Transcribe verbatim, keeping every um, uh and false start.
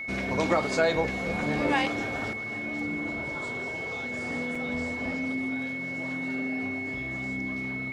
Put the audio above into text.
I'll go grab the table. All right.